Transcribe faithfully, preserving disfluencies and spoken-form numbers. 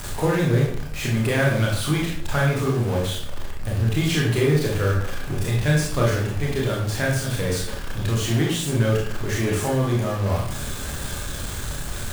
Accordingly, she began in a sweet, tiny little voice, and her teacher gazed at her with intense pleasure depicted on his handsome face until she reached the note where she had formerly gone wrong.